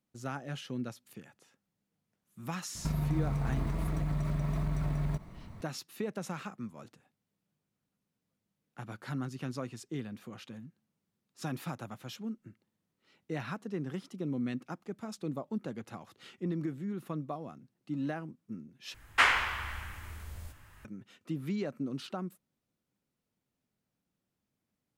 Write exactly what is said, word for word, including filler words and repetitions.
sah er schon das Pferd. Was für ein Pferd! Das Pferd, das er haben wollte. Aber kann man sich ein solches Elend vorstellen? Sein Vater war verschwunden. Er hatte den richtigen Moment abgepasst und war untergetaucht in dem Gewühl von Bauern, die lärmten, die wieherten und stampften.